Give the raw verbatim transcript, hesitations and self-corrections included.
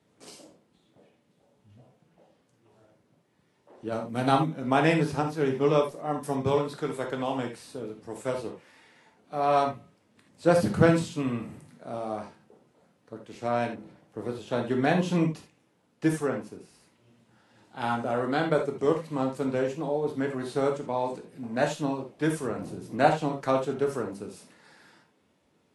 Yeah, my name, my name is Hans-Erich Müller. I'm from Berlin School of Economics as a professor. Uh, just a question, uh, Doctor Schein, Professor Schein. You mentioned differences. And I remember the Bertelsmann Foundation always made research about national differences, national cultural differences.